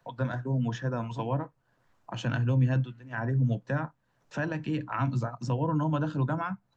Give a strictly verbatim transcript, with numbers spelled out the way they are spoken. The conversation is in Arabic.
قدام اهلهم وشهاده مزوره عشان اهلهم يهدوا الدنيا عليهم وبتاع. فقال لك ايه، عم ز- زوروا ان هم دخلوا جامعه